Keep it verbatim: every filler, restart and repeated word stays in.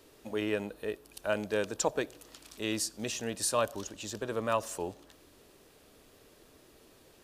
We and, it, and uh, the topic is missionary disciples, which is a bit of a mouthful.